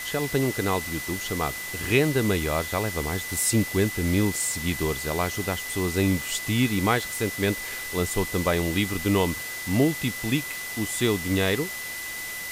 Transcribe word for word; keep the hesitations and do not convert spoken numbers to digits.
Ela tem um canal de YouTube chamado Renda Maior, já leva mais de cinquenta mil seguidores. Ela ajuda as pessoas a investir e mais recentemente lançou também um livro de nome Multiplique o Seu Dinheiro.